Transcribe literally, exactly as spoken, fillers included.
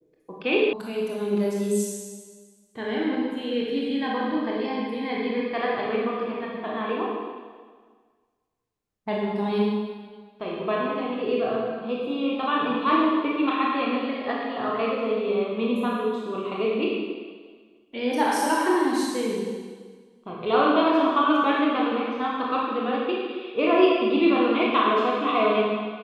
أوكي؟ أوكي تمام لذيذ. تمام، وأنتِ في زينة برضه خلّيها الزينة دي بالتلات ألوان برضه اللي إحنا اتفقنا عليهم. حلو تمام. طيب وبعدين تعملي إيه بقى، هاتي طبعًا أنتِ هل هتتفقي مع حد يعمل لِك أكل أو حاجة زي mini sandwich والحاجات دي؟ آآ لأ الصراحة أنا هاشتري. طيب الأول طيب عشان أخلّص بند البالونات عشان أنا افتكرت دلوقتي، إيه رأيِك تجيبي بالونات على شكل حيوانات؟